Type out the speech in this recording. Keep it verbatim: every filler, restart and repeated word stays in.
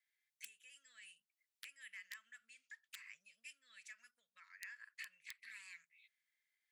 thì cái người cái người đàn ông nó biến tất cả những cái người trong cái cuộc gọi đó là thành khách hàng.